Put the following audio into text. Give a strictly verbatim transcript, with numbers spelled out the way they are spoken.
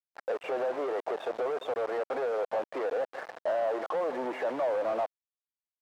eh, c'è da dire che se dovessero riaprire le frontiere, eh, il covid diciannove non ha